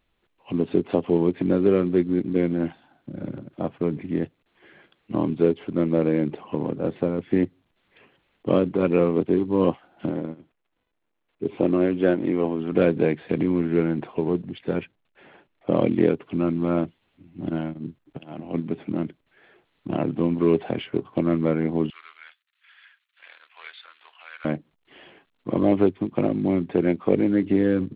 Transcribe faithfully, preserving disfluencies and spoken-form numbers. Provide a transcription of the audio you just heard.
خلاصه تفاوتی ندارن بین افرادی که نامزد شدن برای انتخابات. از طرفی باید در رابطه با رسانه‌های جمعی و حضور حداکثری موجود انتخابات بیشتر فعالیت کنن و به هر حال بتونن مردم رو تشویق کنن برای حضور به پای صندوق‌های رای. و من فکر می‌کنم مهمترین کار اینه که